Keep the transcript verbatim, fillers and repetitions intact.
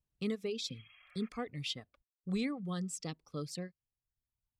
innovation, and partnership, we're one step closer